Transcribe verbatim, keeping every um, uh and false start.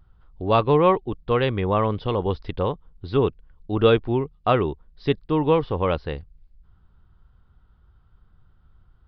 ৱাগড়ৰ উত্তৰে মেৱাৰ অঞ্চল অৱস্থিত, য'ত উদয়পুৰ আৰু চিত্তোৰগড় চহৰ আছে।